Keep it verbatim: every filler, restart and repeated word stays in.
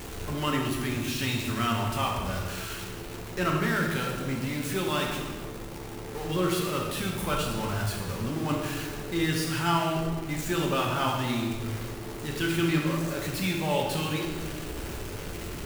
money was being exchanged around on top of that. In America, I mean, do you feel like, well, there's uh, two questions I want to ask you about. Number one is how you feel about how the, if there's going to be a, a continued volatility